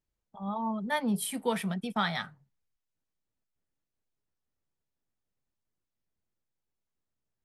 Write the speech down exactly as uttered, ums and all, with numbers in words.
哦，那你去过什么地方呀？